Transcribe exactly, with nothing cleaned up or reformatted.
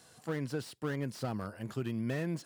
offerings this spring and summer, including men's